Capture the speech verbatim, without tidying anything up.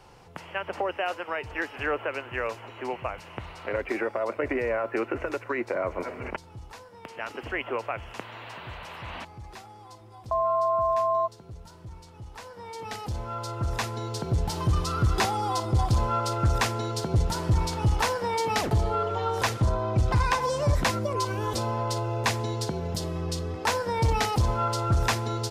Down to four thousand, right, zero zero seven zero, two oh five. Radar two zero five, let's make the A altitude, let's send to three thousand. Down to three, two oh five.